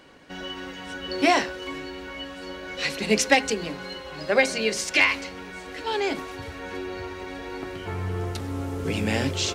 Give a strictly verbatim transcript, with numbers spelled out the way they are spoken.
Yeah. I've been expecting you. The rest of you scat. Come on in. Rematch?